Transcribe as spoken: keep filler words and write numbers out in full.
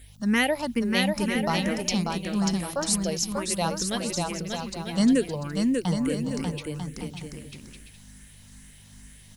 The matter had been made by the tank who in the first place pointed out the money, then the glory, and then the ended.